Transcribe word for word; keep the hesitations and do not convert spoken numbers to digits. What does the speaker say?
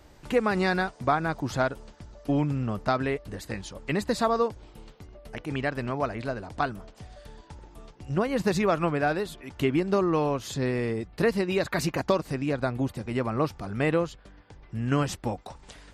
que mañana van a acusar un notable descenso. En este sábado hay que mirar de nuevo a la isla de La Palma. No hay excesivas novedades, que viendo los eh, trece días, casi catorce días de angustia que llevan los palmeros, no es poco.